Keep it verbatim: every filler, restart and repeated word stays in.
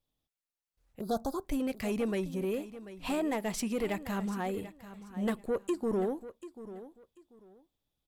Gatagatĩ-inĩ ka irĩma igĩrĩ hena gacigĩrĩra ka maĩ, nakuo igũrũ